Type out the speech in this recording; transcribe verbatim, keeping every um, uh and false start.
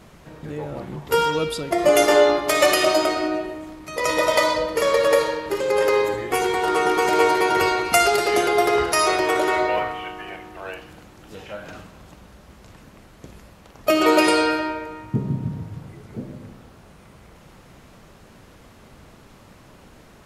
The, um, the lip sync.